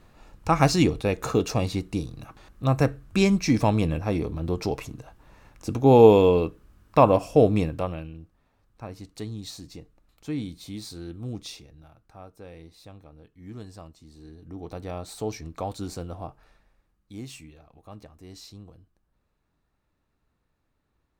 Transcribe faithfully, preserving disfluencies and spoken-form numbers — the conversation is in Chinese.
他还是有在客串一些电影啊。那在编剧方面呢，他也有蛮多作品的，只不过到了后面呢，当然他一些争议事件，所以其实目前呢、啊，他在香港的舆论上，其实如果大家搜寻高之森的话，也许啊，我刚讲这些新闻，